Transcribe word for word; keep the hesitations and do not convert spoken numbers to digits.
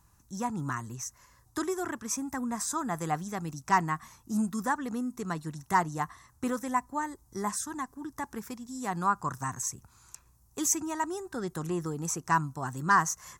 y animales. Toledo representa una zona de la vida americana indudablemente mayoritaria, pero de la cual la zona culta preferiría no acordarse. El señalamiento de Toledo en ese campo, además,